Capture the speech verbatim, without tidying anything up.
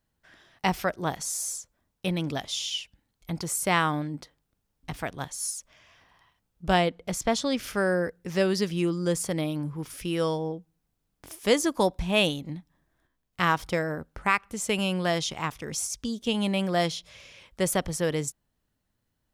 effortless in English and to sound effortless. But especially for those of you listening who feel physical pain after practicing English, after speaking in English, this episode is